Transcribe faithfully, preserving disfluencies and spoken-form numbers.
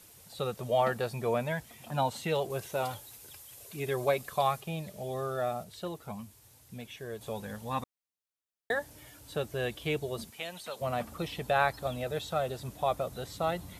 so that the water doesn't go in there, and I'll seal it with uh, either white caulking or uh, silicone to make sure it's all there. We'll have it here so that the cable is pinned, so that when I push it back on the other side, it doesn't pop out this side.